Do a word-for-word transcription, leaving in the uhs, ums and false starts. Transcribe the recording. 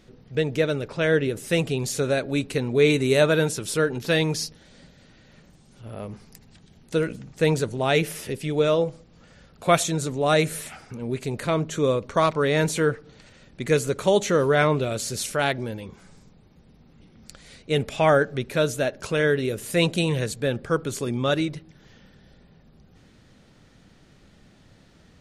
been given the clarity of thinking so that we can weigh the evidence of certain things, um, th- things of life, if you will, questions of life, and we can come to a proper answer because the culture around us is fragmenting. In part because that clarity of thinking has been purposely muddied.